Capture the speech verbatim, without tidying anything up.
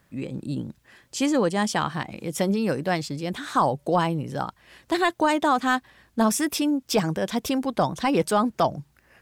原因。其实我家小孩也曾经有一段时间，他好乖，你知道，但他乖到他老师听讲的他听不懂，他也装懂。